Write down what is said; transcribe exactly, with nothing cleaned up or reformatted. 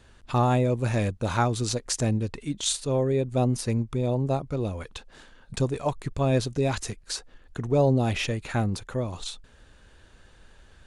High overhead the houses extended, each story advancing beyond that below it, until the occupiers of the attics could well nigh shake hands across.